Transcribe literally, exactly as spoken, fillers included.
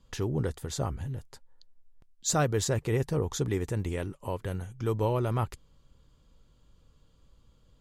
förtroendet för samhället. Cybersäkerhet har också blivit en del av den globala makt